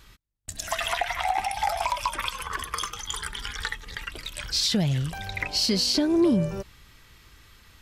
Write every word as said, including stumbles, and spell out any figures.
水是生命，